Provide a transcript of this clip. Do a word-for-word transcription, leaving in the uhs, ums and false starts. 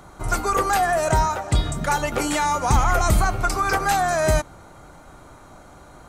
सतगुरु मेरा कलगियां वाला सतगुरु मेरा।